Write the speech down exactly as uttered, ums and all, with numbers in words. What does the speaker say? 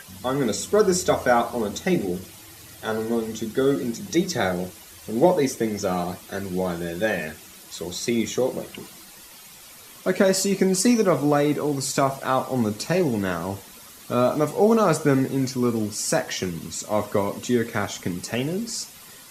I'm going to spread this stuff out on a table, and I'm going to go into detail on what these things are and why they're there. So I'll see you shortly. Okay, so you can see that I've laid all the stuff out on the table now, uh, and I've organised them into little sections. I've got geocache containers,